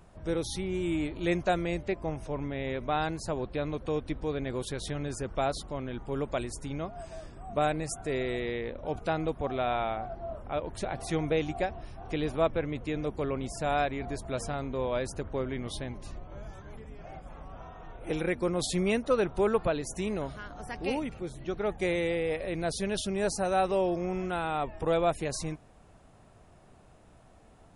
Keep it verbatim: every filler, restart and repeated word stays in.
Pero sí, lentamente, conforme van saboteando todo tipo de negociaciones de paz con el pueblo palestino, van este, optando por la acción bélica que les va permitiendo colonizar, ir desplazando a este pueblo inocente. El reconocimiento del pueblo palestino. Ajá, o sea que... Uy, pues yo creo que en Naciones Unidas ha dado una prueba fehaciente